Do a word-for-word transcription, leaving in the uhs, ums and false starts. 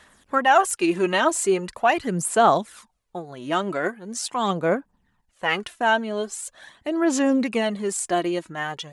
Twardowski, who now seemed quite himself, only younger and stronger, thanked Famulus and resumed again his study of magic.